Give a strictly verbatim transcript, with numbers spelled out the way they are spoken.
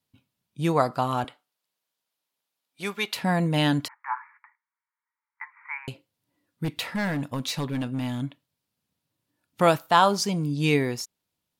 You are God. You return man to dust, and say, Return, O children of man. For a thousand years